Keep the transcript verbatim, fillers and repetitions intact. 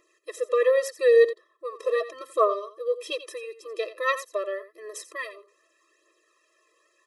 If the butter is good when put up in the fall, it will keep till you can get grass butter in the spring.